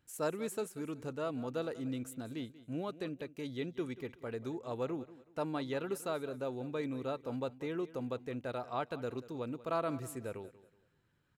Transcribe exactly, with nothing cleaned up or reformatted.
Services ವಿರುದ್ಧದ ಮೊದಲ ಇನ್ನಿಂಗ್ಸ್ನಲ್ಲಿ ಮೂವತ್ತೆಂಟಕ್ಕೆ ಎಂಟು ವಿಕೆಟ್ ಪಡೆದು ಅವರು ತಮ್ಮ ಎರಡು ಸಾವಿರದ ಒಂಬೈನೂರ ತೊಂಬತ್ತೇಳು ತೊಂಬತ್ತೆಂಟರ ಆಟದ ಋತುವನ್ನು ಪ್ರಾರಂಭಿಸಿದರು.